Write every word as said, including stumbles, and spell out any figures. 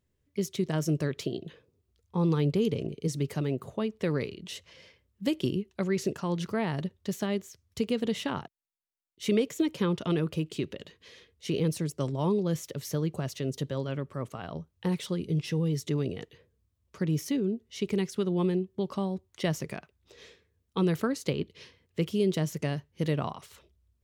is two thousand thirteen. Online dating is becoming quite the rage. Vicky, a recent college grad, decides to give it a shot. She makes an account on OkCupid. She answers the long list of silly questions to build out her profile and actually enjoys doing it. Pretty soon, she connects with a woman we'll call Jessica. On their first date, Vicky and Jessica hit it off.